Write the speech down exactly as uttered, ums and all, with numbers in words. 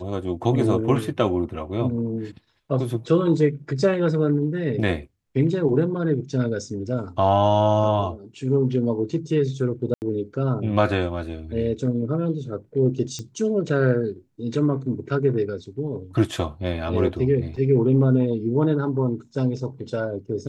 해가지고 거기서 볼 수 음, 있다고 그러더라고요. 음, 아, 그래서 저는 이제 극장에 가서 봤는데 네. 굉장히 오랜만에 극장에 갔습니다. 아, 어, 주로 이제 막 오티티에서 주로 보다 보니까 음, 맞아요, 맞아요. 예. 예, 좀 화면도 작고 이렇게 집중을 잘 예전만큼 못하게 돼가지고 그렇죠. 예, 예, 아무래도 되게 예. 되게 오랜만에 이번에는 한번 극장에서 보자 이렇게